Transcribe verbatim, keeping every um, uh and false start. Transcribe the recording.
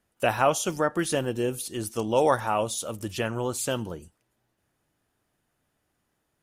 The House of Representatives is the lower house of the General Assembly.